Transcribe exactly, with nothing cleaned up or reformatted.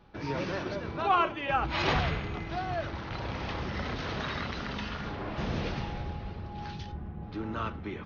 Guardia! Do not be a